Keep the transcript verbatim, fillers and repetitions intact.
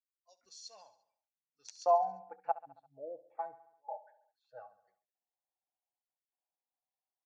of the song, the song becomes more punk rock sounding.